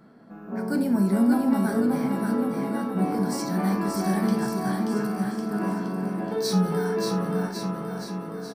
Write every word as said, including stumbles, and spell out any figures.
服にもいろんなものがあって、僕の知らないことだらけだった。君が君が君が君が